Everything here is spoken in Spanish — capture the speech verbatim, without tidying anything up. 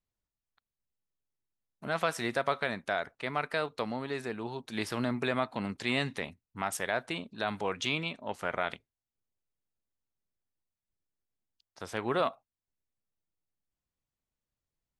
Una facilita para calentar. ¿Qué marca de automóviles de lujo utiliza un emblema con un tridente? ¿Maserati, Lamborghini o Ferrari? ¿Estás seguro?